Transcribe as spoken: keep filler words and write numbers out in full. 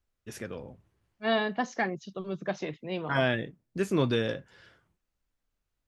ですけど、うん、確かにちょっと難しいですね、今は。はい。ですので、